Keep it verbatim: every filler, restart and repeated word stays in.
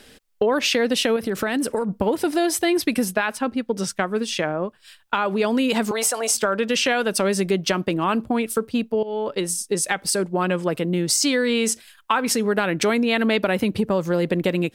or share the show with your friends, or both of those things, because that's how people discover the show. Uh, we only have recently started a show. That's always a good jumping on point for people, is, is episode one of like a new series. Obviously, we're not enjoying the anime, but I think people have really been getting